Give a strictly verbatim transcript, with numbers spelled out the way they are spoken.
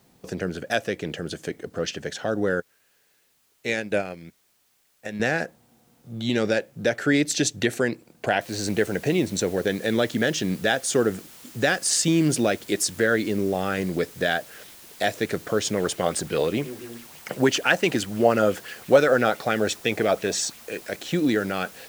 both in terms of ethic, in terms of fi- approach to fixed hardware. And, um, and that, you know, that, that creates just different practices and different opinions and so forth. And, and like you mentioned, that sort of, that seems like it's very in line with that ethic of personal responsibility, which I think is one of, whether or not climbers think about this acutely or not,